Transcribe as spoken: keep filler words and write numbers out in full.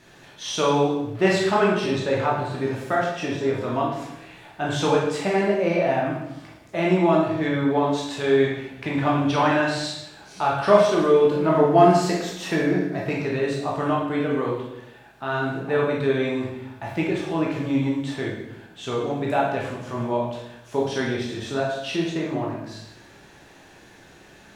So this coming Tuesday happens to be the first Tuesday of the month, and so at ten a m anyone who wants to can come and join us across the road, number one sixty-two, I think it is, Upper Knockbreda Road, and they'll be doing, I think it's Holy Communion too, so it won't be that different from what folks are used to. So that's Tuesday mornings.